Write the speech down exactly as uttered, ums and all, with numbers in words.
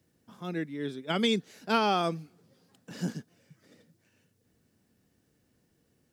a hundred years ago. I mean, um,